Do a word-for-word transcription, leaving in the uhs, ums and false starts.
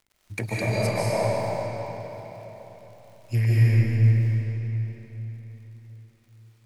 ってことなんですか？へえ。